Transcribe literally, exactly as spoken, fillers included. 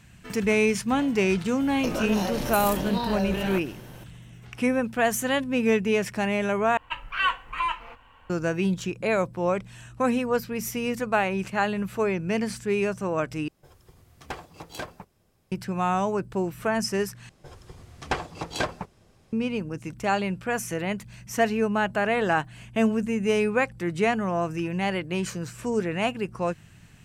Today is Monday, June nineteenth, two thousand twenty-three. Cuban President Miguel Díaz-Canel arrived to Da Vinci Airport, where he was received by Italian Foreign Ministry authorities. Tomorrow, with Pope Francis meeting with Italian President Sergio Mattarella and with the Director General of the United Nations Food and Agriculture